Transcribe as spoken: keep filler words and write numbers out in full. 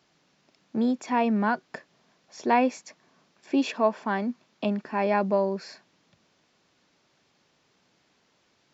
Mee Tai Mak Sliced Fish Hor Fun and Kaya Balls